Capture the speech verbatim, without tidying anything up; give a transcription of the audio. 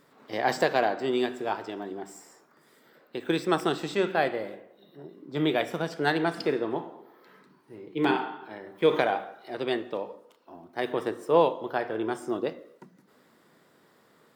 明日からじゅうにがつが始まります。クリスマスの主集会で準備が忙しくなりますけれども、今、今日からアドベント対抗節を迎えておりますので、